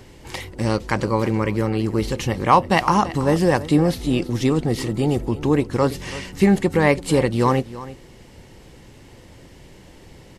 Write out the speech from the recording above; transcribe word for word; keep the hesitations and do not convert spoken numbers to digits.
kada govorimo o regionu jugoistočne Evrope, a povezuje aktivnosti u životnoj sredini i kulturi kroz filmske projekcije, radionice,